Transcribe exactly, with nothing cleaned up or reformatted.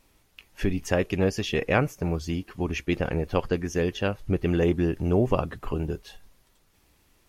Für die zeitgenössische ernste Musik wurde später eine Tochtergesellschaft mit dem Label Nova gegründet.